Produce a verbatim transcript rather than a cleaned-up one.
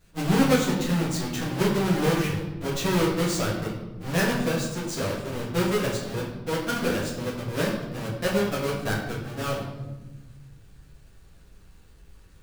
The universal tendency to wiggle in motion, material or cycle, manifests itself in an overestimate or underestimate of length and of every other factor of value.